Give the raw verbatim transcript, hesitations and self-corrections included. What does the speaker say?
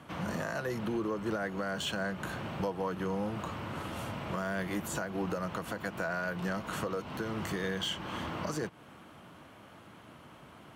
Elég durva világválságba vagyunk, meg itt száguldanak a fekete árnyak fölöttünk, és azért